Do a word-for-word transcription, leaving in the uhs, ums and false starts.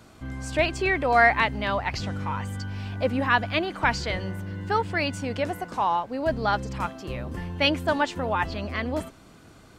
straight to your door at no extra cost. If you have any questions, feel free to give us a call. We would love to talk to you. Thanks so much for watching, and we'll see you